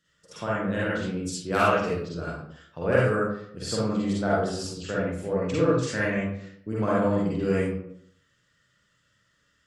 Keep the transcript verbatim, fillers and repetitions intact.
time and energy needs to be allocated to that. However, if someone's using that resistance training for endurance training, we might only be doing